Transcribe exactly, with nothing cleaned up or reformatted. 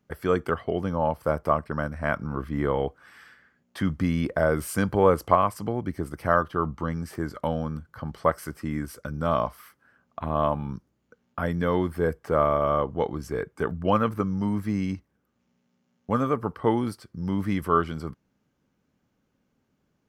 I feel like they're holding off that Doctor Manhattan reveal to be as simple as possible because the character brings his own complexities enough. Um, I know that, uh, what was it? That one of the movie, one of the proposed movie versions of